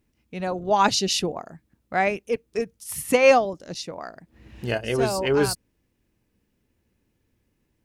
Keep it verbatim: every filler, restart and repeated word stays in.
you know, wash ashore, right? It it sailed ashore. Yeah, it so, was it was um,